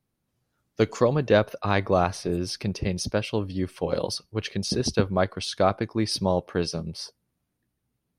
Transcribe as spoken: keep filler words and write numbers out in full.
The ChromaDepth eyeglasses contain special viewfoils, which consist of microscopically small prisms.